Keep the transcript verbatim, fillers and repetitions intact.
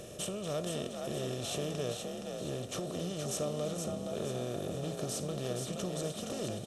Hani e, şeyde e, çok iyi insanların e, bir kısmı diyelim ki çok zeki değil.